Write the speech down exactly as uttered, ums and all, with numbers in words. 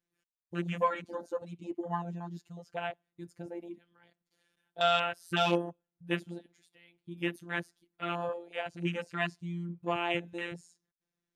Like, you've already killed so many people, why would y'all just kill this guy? It's because they need him, right? Uh, so, this was interesting. He gets rescued. Oh, yeah, so he gets rescued by this